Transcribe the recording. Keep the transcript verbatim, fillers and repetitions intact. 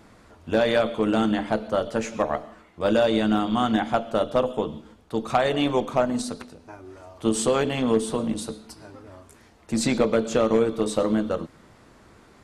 ला याकुलान हत्ता तशबअ वला यनामान हत्ता तरकुद। तू खाए नहीं वो खा नहीं सकता, तू सोए नहीं वो सो नहीं सकता। किसी का बच्चा रोए तो सर में दर्द,